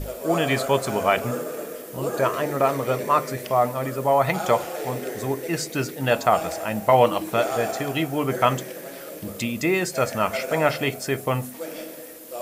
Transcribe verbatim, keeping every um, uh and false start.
ohne dies vorzubereiten. Und der ein oder andere mag sich fragen, aber dieser Bauer hängt doch. Und so ist es in der Tat. Das ist ein Bauernopfer, der Theorie wohl bekannt. Und die Idee ist, dass nach Spengerschlicht C fünf